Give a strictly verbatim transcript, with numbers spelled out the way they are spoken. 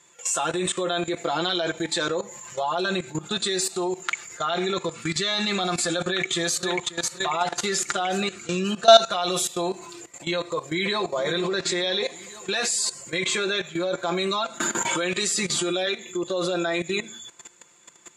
సాధించుకోవడానికి ప్రాణాలు అర్పించారో వాళ్ళని గుర్తు చేస్తూ కార్గిల్ ఒక విజయాన్ని మనం సెలబ్రేట్ చేస్తూ పాకిస్తాన్ని ఇంకా కాలుస్తూ ఈ యొక్క వీడియో వైరల్ కూడా చేయాలి. Plus make sure that you are coming on twenty six July two thousand nineteen